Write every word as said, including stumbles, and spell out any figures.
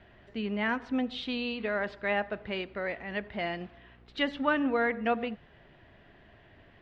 The announcement sheet or a scrap of paper and a pen. It's just one word, no big